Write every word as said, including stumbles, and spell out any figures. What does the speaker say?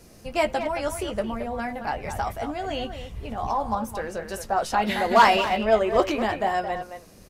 You get, the more you'll see, the more you'll learn about yourself. And really, you know, all monsters are just about shining the light and really looking at them and